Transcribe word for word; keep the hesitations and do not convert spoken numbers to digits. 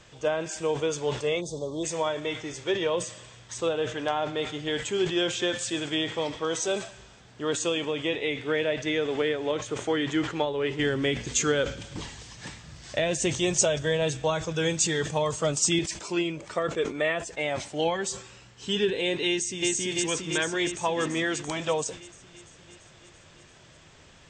dents, no visible dings. And the reason why I make these videos, so that if you're not making it here to the dealership, see the vehicle in person, you are still able to get a great idea of the way it looks before you do come all the way here and make the trip. As take you inside, very nice black leather interior, power front seats, clean carpet mats and floors, heated and A C seats with memory, power mirrors, windows.